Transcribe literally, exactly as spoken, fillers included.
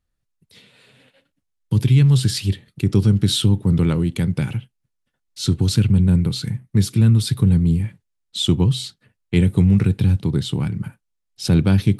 Podríamos decir que todo empezó cuando la oí cantar, su voz hermanándose, mezclándose con la mía. Su voz era como un retrato de su alma, salvaje